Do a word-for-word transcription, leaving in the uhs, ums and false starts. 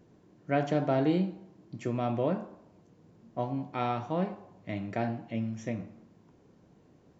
Rajabali Jumabhoy, Ong Ah Hoi and Gan Eng Seng.